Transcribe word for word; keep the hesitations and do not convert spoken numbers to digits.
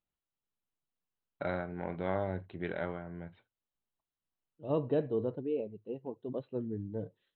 آه، الموضوع كبير قوي عامة. اه بجد، وده طبيعي يعني. التاريخ مكتوب اصلا من